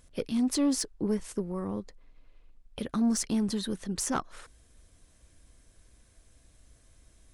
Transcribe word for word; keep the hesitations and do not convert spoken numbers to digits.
It answers with the world. It almost answers with himself.